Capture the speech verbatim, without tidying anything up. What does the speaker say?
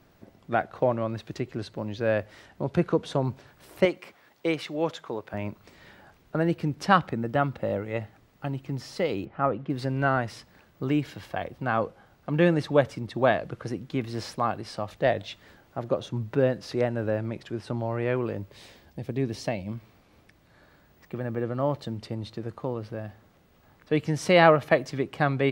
that corner on this particular sponge there. And we'll pick up some thick-ish watercolour paint, and then you can tap in the damp area and you can see how it gives a nice leaf effect. Now, I'm doing this wet into wet because it gives a slightly soft edge. I've got some burnt sienna there mixed with some aureolin. If I do the same, it's giving a bit of an autumn tinge to the colours there. So you can see how effective it can be.